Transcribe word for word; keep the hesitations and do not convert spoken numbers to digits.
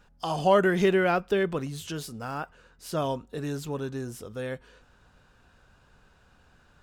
a harder hitter out there, but he's just not. So it is what it is there.